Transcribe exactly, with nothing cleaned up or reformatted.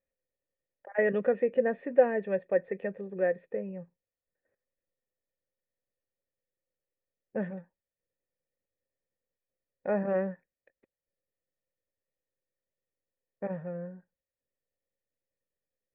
Ah, eu nunca vi aqui na cidade, mas pode ser que em outros lugares tenham. Aham. Aham. Aham.